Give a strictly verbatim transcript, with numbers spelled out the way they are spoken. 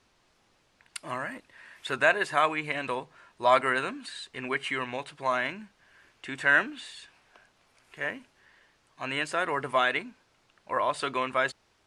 All right, so that is how we handle logarithms in which you are multiplying two terms, okay, on the inside, or dividing, or also going vice